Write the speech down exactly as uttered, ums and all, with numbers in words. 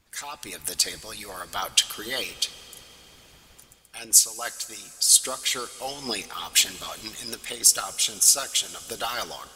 copy of the table you are about to create, and select the Structure Only option button in the Paste Options section of the dialog